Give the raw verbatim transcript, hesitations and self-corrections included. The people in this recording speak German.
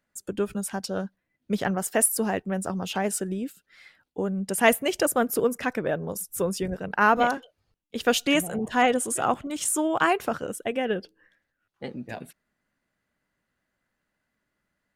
das Bedürfnis hatte, mich an was festzuhalten, wenn es auch mal scheiße lief. Und das heißt nicht, dass man zu uns Kacke werden muss, zu uns Jüngeren. Aber ja. ich verstehe es im Teil, dass es auch nicht so einfach ist. I get it. Ja.